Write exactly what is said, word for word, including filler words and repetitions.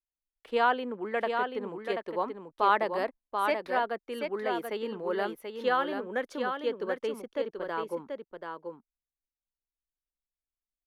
கியாலின் உள்ளடக்கத்தின் முக்கியத்துவம், பாடகர் செட் ராகத்தில் உள்ள இசையின் மூலம் கியாலின் உணர்ச்சி முக்கியத்துவத்தை சித்தரிப்பதாகும்.